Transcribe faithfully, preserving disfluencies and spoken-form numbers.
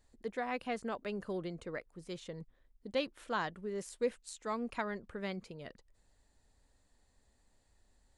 The drag has not been called into requisition, the deep flood with a swift, strong current preventing it.